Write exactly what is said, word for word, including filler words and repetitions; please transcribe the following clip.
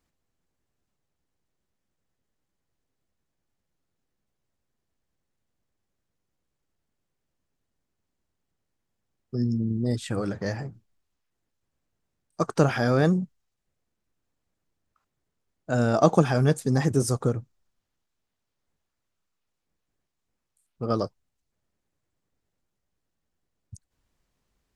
مم، ماشي، هقول لك اي حاجه. اكتر حيوان آه، اقوى الحيوانات في ناحيه الذاكره. غلط.